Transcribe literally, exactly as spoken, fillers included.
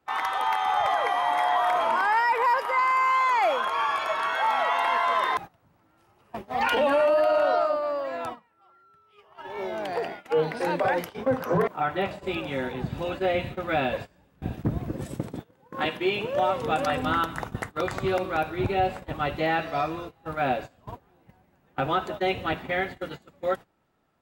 Our next senior is Jose Perez. I'm being walked by my mom, Rocio Rodriguez, and my dad, Raul Perez. I want to thank my parents for the support.